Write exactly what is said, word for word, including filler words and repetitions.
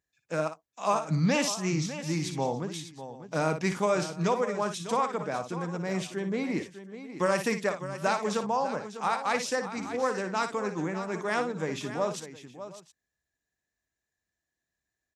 uh, uh, miss these these moments uh, because nobody wants to talk about them in the mainstream media. But I think that that was a moment. I, I said before they're not going to go in on a ground invasion. Well,